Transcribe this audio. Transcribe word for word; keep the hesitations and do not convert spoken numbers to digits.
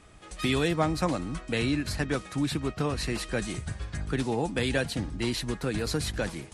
비오에이 방송은 매일 새벽 두 시부터 세 시까지 그리고 매일 아침 네 시부터 여섯 시까지